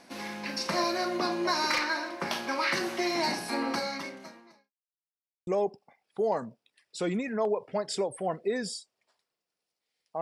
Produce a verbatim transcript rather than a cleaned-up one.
Slope form. So you need to know what point slope form is